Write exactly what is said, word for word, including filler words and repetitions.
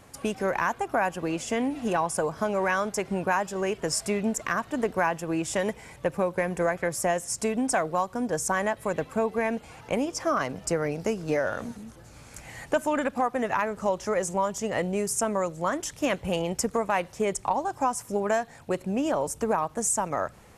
Speaker at the graduation. He also hung around to congratulate the students after the graduation. The program director says students are welcome to sign up for the program anytime during the year. The Florida Department of Agriculture is launching a new summer lunch campaign to provide kids all across Florida with meals throughout the summer.